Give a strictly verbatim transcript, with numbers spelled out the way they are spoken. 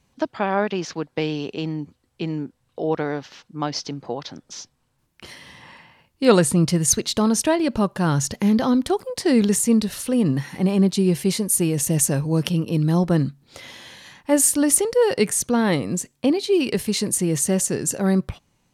The priorities would be in in order of most importance. You're listening to the Switched On Australia podcast, and I'm talking to Lucinda Flynn, an energy efficiency assessor working in Melbourne. As Lucinda explains, energy efficiency assessors are employed